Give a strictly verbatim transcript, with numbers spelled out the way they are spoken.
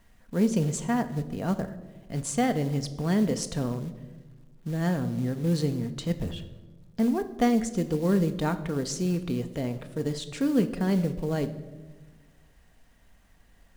raising his hat with the other, and said in his blandest tone, "Madam, you're losing your tippet." And what thanks did the worthy doctor receive, do you think, for this truly kind and polite